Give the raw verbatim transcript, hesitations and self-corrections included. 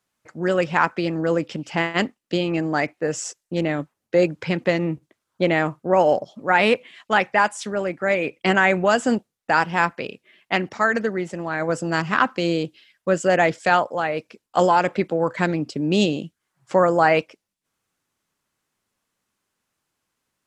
really happy and really content being in like this, you know, big pimpin', you know, role, right? Like that's really great. And I wasn't that happy. And part of the reason why I wasn't that happy was that I felt like a lot of people were coming to me for like